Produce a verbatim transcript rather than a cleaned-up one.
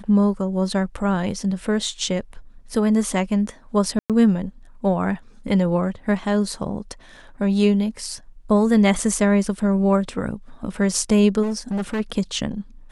Mogul was our prize in the first ship, so in the second was her women, or, in a word, her household, her eunuchs, all the necessaries of her wardrobe, of her stables, and of her kitchen.